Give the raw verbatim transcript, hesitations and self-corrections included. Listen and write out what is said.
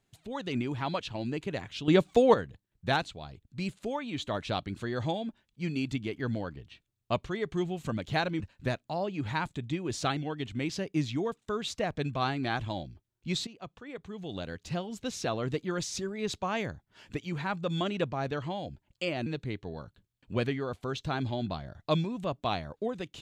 before they knew how much home they could actually afford. That's why, before you start shopping for your home, you need to get your mortgage. A pre-approval from Academy that all you have to do is sign Mortgage Mesa is your first step in buying that home. You see, a pre-approval letter tells the seller that you're a serious buyer, that you have the money to buy their home, and the paperwork. Whether you're a first-time home buyer, a move-up buyer, or the